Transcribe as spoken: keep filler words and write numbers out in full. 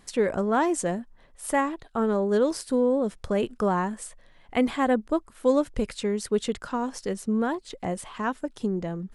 Sister Eliza sat on a little stool of plate glass and had a book full of pictures which had cost as much as half a kingdom.